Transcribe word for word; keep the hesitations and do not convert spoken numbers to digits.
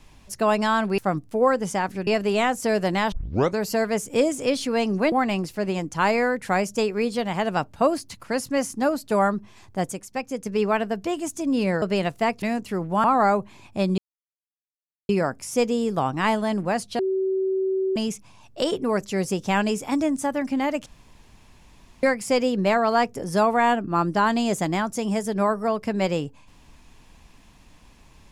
What's going on? We from four this afternoon. We have the answer. The National Weather Service is issuing wind warnings for the entire tri-state region ahead of a post-Christmas snowstorm that's expected to be one of the biggest in years. It will be in effect noon through tomorrow in New York City, Long Island, Westchester counties, eight North Jersey counties, and in southern Connecticut. New York City Mayor-elect Zohran Mamdani is announcing his inaugural committee.